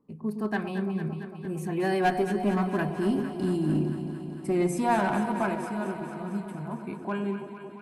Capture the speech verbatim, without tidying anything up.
Justo también eh, salió a debate ese tema por aquí y se decía algo parecido a lo que tú has dicho, ¿no? Que cuál,